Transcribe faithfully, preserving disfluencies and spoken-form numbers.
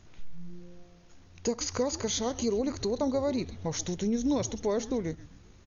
так сказка шарки ролик кто там говорит а что ты не знаешь тупая что ли